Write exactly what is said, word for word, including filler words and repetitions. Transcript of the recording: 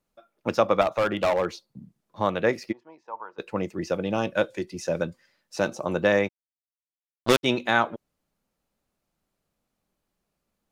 It's up about thirty dollars on the day. Excuse me. Silver is at twenty-three seventy-nine, up fifty-seven cents on the day. Looking at